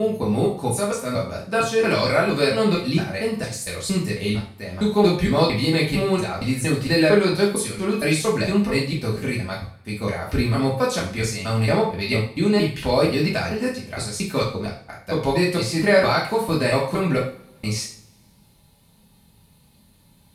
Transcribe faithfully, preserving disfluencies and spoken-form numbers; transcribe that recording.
Comunque mucco stava stando vabbè da c'era l'ora all'ove non do liare entestero sinte e il tema tu con più modi viene che mutabili zenuti della quello due così solo i problemi un predito crema piccola prima mo facciamo più se ma uniamo e vediamo di una e poi io di taglia di casa si col come fatta dopo detto si crea pacco fodero con blo